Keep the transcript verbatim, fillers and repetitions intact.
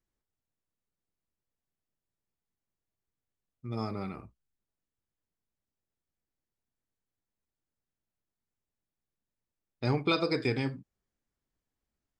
No, no, no. Es un plato que tiene,